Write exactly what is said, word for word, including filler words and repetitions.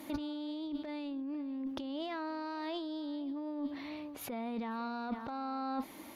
बन के आई हूँ सरापा